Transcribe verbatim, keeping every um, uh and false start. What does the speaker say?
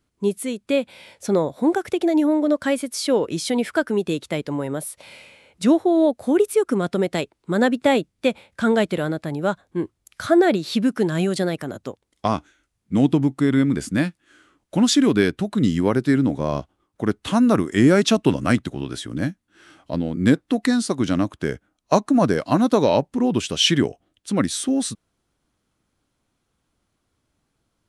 について、その本格的な日本語の解説書を一緒に深く見ていきたいと思います。情報を効率よくまとめたい、学びたいって考えているあなたには、うん、かなり響く内容じゃないかなと。あ、ノートブック エルエム ですね。この資料で特に言われているのが、これ単なる エーアイ チャットではないってことですよね。あのネット検索じゃなくて、あくまであなたがアップロードした資料、つまりソース